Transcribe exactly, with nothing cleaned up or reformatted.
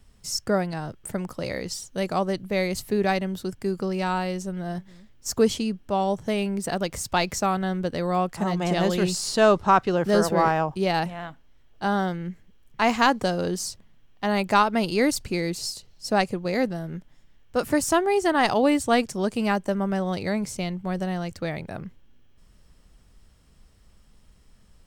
growing up from Claire's. Like all the various food items with googly eyes and the mm-hmm. squishy ball things had like spikes on them, but they were all kind of oh, jelly. Those were so popular those for a were, while. Yeah. Yeah. Um, I had those and I got my ears pierced so I could wear them. But for some reason, I always liked looking at them on my little earring stand more than I liked wearing them.